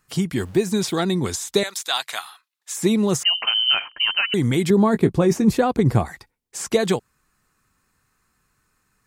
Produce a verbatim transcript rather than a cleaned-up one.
Keep your business running with Stamps dot com. Seamless major marketplace and shopping cart. Schedule